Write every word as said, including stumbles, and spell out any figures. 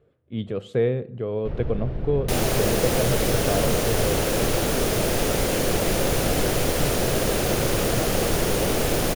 Y yo sé, yo te conozco y sé lo que te has esforzado desde